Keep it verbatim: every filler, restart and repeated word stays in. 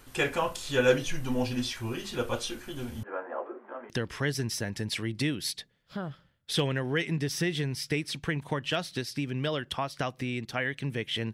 Quelqu'un qui a l'habitude de manger des sucreries, s'il n'a pas de sucre, il devient nerveux. Their prison sentence reduced. Huh. So in a written decision, State Supreme Court Justice Stephen Miller tossed out the entire conviction